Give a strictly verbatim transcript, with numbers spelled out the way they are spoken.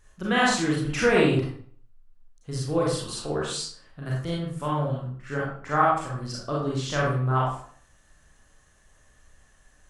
The master is betrayed." His voice was hoarse, and a thin foam dro- dropped from his ugly, shouting mouth.